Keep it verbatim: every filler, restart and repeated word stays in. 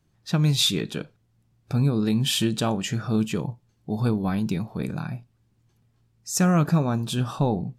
上面写着朋友临时找我去喝酒，我会晚一点回来。Sarah 看完之后